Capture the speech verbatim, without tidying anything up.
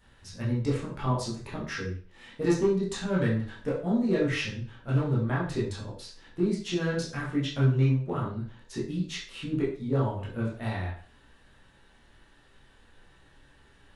and in different parts of the country, it has been determined that on the ocean and on the mountain tops, these germs average only one to each cubic yard of air.